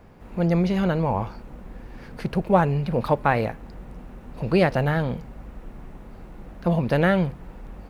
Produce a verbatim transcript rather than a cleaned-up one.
มันยังไม่ใช่เท่านั้นหมอคือทุกวันที่ผมเข้าไปอ่ะผมก็อยากจะนั่งแต่ผมจะนั่ง